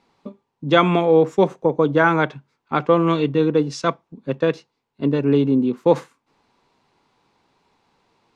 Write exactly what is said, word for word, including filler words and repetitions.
jamma o fof koko jangata ha tolno e degreji sappo e tati e nder leydi ndi fof.